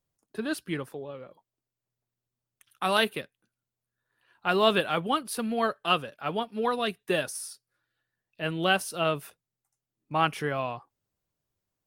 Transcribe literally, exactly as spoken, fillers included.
to this beautiful logo. I like it. I love it. I want some more of it. I want more like this and less of Montreal